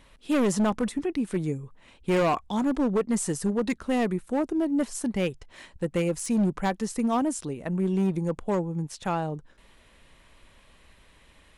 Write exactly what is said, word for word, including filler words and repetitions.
Here is an opportunity for you. Here are honorable witnesses who will declare before the Magnificent Eight that they have seen you practicing honestly and relieving a poor woman's child.